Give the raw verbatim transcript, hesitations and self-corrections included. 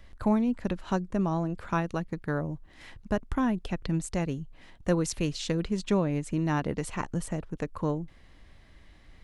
Corny could have hugged them all and cried like a girl, but pride kept him steady, though his face showed his joy as he nodded his hatless head with a cool